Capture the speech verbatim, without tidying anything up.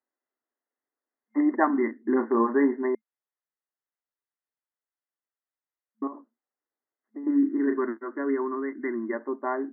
Y también los juegos de Disney. ¿No? Y, y recuerdo que había uno de, de Ninja Total